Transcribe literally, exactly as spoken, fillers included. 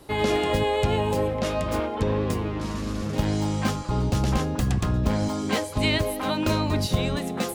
Я с детства научилась быть